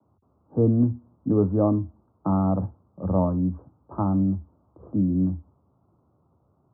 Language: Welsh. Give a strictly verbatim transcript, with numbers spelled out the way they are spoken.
Hyn newyddion ar roedd pan llun